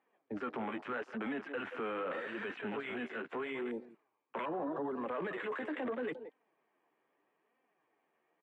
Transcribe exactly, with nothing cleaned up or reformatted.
اكزاكتومون اللي تباعت سبعمية ألف اللي بعت منها سبعمية ألف. وي وي برافو. اول مره ما ديك الوقيته كانوا غالي